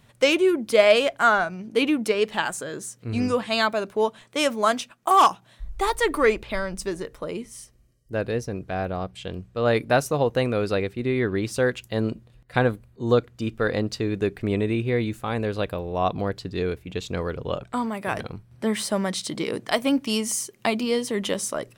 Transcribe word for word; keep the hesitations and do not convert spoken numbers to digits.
They do day um they do day passes. Mm-hmm. You can go hang out by the pool. They have lunch. Oh, that's a great parents visit place. That isn't a bad option. But like that's the whole thing though, is like if you do your research and kind of look deeper into the community here, you find there's like a lot more to do if you just know where to look. Oh my God. You know? There's so much to do. I think these ideas are just like